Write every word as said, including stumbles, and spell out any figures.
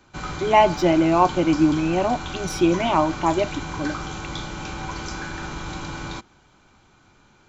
Legge le opere di Omero insieme a Ottavia Piccolo.